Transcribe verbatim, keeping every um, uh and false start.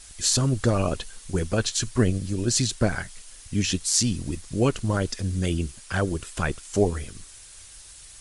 If some god were but to bring Ulysses back, you should see with what might and main I would fight for him."